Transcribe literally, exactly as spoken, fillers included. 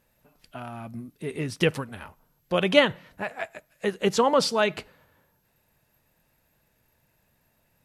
um, is different now. But again, it's almost like